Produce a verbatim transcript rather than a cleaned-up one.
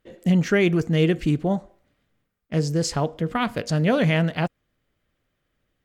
and trade with native people, as this helped their profits. On the other hand, the